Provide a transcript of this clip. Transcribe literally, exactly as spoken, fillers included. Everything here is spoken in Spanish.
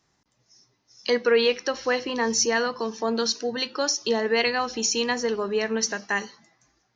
El proyecto fue financiado con fondos públicos y alberga oficinas del gobierno estatal.